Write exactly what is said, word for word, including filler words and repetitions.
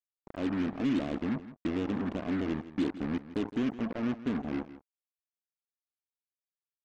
eigenen Anlagen gehören unter anderem vier Tennisplätze und eine Turnhalle.